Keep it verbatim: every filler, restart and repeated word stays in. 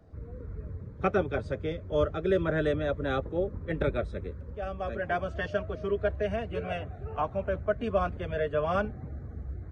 खत्म कर सके और अगले मरहले में अपने आप को एंटर कर सके। क्या हम अपने डेमोन्स्ट्रेशन को शुरू करते हैं, जिनमें आंखों पे पट्टी बांध के मेरे जवान